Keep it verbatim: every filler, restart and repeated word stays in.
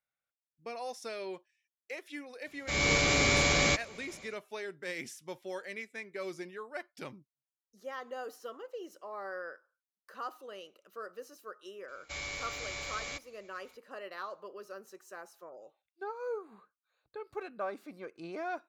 But also, if you if you at least get a flared base before anything goes in your rectum. Yeah, no, some of these are cufflink for this is for ear. Cufflink tried using a knife to cut it out, but was unsuccessful. No, don't put a knife in your ear.